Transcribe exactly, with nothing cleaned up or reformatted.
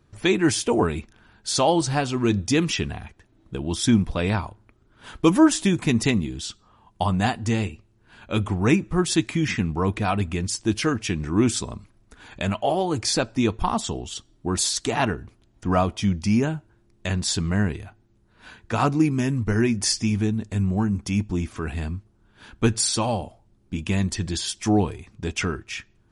Vader's story, Saul's has a redemption act that will soon play out. But verse two continues, on that day, a great persecution broke out against the church in Jerusalem, and all except the apostles were scattered throughout Judea and Samaria. Godly men buried Stephen and mourned deeply for him, but Saul began to destroy the church.